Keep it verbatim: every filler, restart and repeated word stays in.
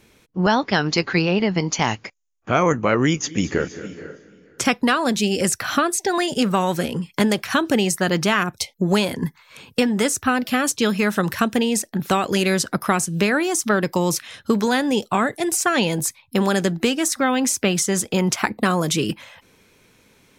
Welcome to Creative in Tech. Powered by ReadSpeaker. Technology is constantly evolving, and the companies that adapt win. In this podcast, you'll hear from companies and thought leaders across various verticals who blend the art and science in one of the biggest growing spaces in technology.